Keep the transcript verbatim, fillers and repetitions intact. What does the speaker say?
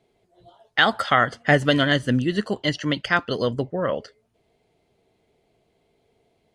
Elkhart has been known as the musical instrument capital of the world.